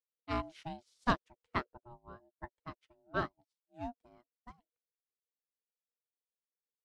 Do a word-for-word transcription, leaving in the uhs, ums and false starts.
And she's such a capital one for catching mice, you can't think.